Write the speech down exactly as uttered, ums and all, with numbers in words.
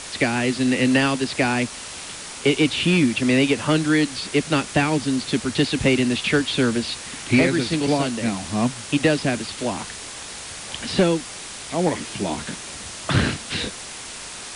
guys, and, and now this guy, it, it's huge. I mean, they get hundreds, if not thousands, to participate in this church service he every single Sunday. Now, huh? He does have his flock. So I want a flock.